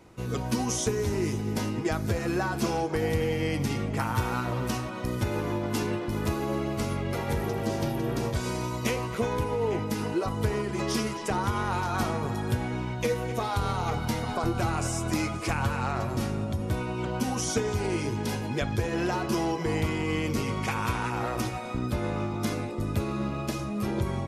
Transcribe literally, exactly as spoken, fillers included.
Tu sei mia bella domenica e con la felicità e fa fantastica. Tu sei mia bella domenica.